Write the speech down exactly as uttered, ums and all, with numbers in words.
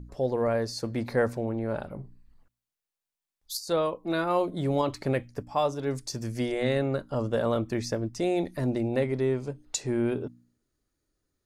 polarized, so be careful when you add them. So now you want to connect the positive to the V N of the L M three seventeen and the negative to